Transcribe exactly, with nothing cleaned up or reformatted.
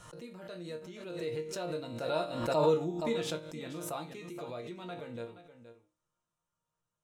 ಪ್ರತಿಭಟನೆಯ ತೀವ್ರತೆ ಹೆಚ್ಚಾದ ನಂತರ ಅವರು ಉಪ್ಪಿನ ಶಕ್ತಿಯನ್ನು ಸಾಂಕೇತಿಕವಾಗಿ ಮನಗಂಡರು.